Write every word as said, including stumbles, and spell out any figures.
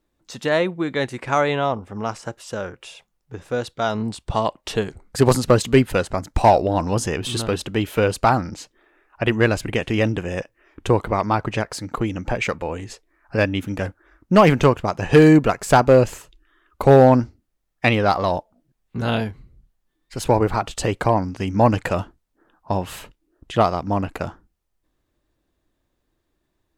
Today we're going to carry on from last episode with First Bands Part two. Because it wasn't supposed to be First Bands Part one, was it? It was just no. supposed to be First Bands. I didn't realise we'd get to the end of it, talk about Michael Jackson, Queen and Pet Shop Boys, and then even go, not even talked about The Who, Black Sabbath, Korn, any of that lot. No. So that's why we've had to take on the moniker of... Do you like that moniker?